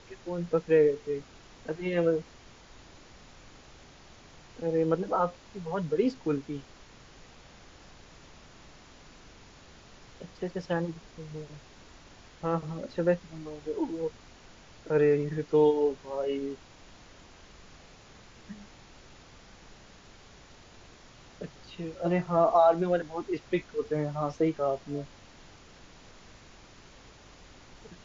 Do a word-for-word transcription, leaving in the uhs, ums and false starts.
के फोन पकड़े गए थे। अरे मतलब अरे मतलब आपकी बहुत बड़ी स्कूल थी। अच्छे से सैनिक स्कूल में। हाँ हाँ, अच्छा वैसे हम लोग ओ, अरे ये तो भाई। अच्छे, अरे हाँ, आर्मी वाले बहुत स्ट्रिक्ट होते हैं, हाँ सही कहा आपने।